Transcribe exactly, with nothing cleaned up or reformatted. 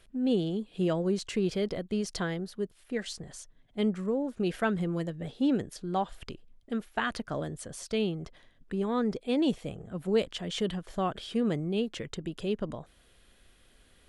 Me he always treated at these times with fierceness, and drove me from him with a vehemence lofty, emphatical, and sustained, beyond anything of which I should have thought human nature to be capable.